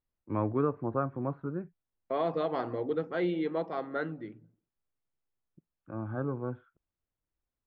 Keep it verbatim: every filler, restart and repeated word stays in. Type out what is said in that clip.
موجودة في مطاعم في مصر دي؟ اه طبعا موجودة في اي مطعم مندي. اه، حلو فشخ.